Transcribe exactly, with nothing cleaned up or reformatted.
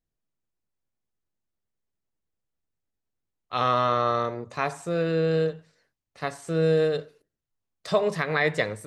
啊、它是它是通常来讲是